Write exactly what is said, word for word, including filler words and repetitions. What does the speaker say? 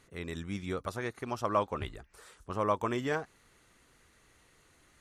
en el vídeo. Pasa que es que hemos hablado con ella. Hemos hablado con ella